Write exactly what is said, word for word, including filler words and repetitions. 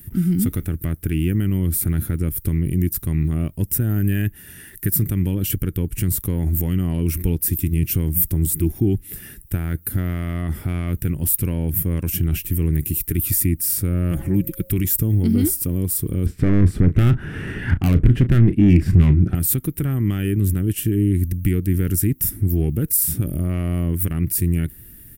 Mm-hmm. Sokotor patrí Jemenu, sa nachádza v tom Indickom oceáne. Keď som tam bol ešte pred tou občianskou vojnou, ale už bolo cítiť niečo v tom vzduchu, tak ten ostrov ročne navštívilo nejakých tritisíc ľudí, turistov vôbec mm-hmm. z, celého, z celého sveta. Ale prečo tam ísť? No, a Sokotra má jednu z najväčších biodiverzít vôbec v rámci nejak